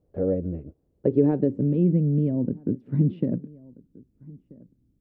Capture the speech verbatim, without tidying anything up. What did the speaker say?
They're ending. Like you have this amazing meal that's this friendship.